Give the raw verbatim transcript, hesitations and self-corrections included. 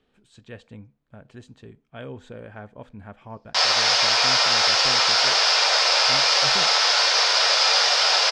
suggesting uh, to listen to. I also have often have hardbacks as well. So I think